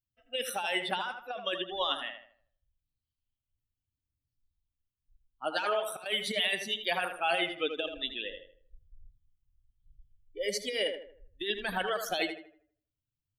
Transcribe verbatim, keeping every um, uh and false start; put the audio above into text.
अपने ख्वाहिशात का मजमुआ है। हजारों ख्वाहिशें ऐसी कि हर ख्वाहिश बदम निकले, या इसके दिल में हर वक्त ख्वाहिश